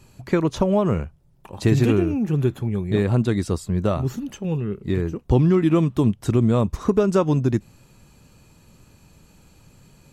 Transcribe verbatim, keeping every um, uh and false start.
국회로 청원을 아, 제시를 김대중 전 대통령이요? 예, 한 적이 있었습니다. 무슨 청원을 예, 했죠? 법률 이름 좀 들으면 흡연자분들이